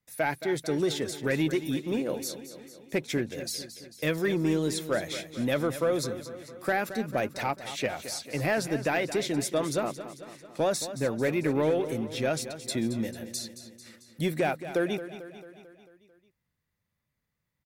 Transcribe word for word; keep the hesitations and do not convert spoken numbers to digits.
Factor's delicious, ready-to-eat meals. Picture this. Every meal is fresh, never frozen, crafted by top chefs, and has the dietitian's thumbs up. Plus, they're ready to roll in just two minutes. You've got thirty...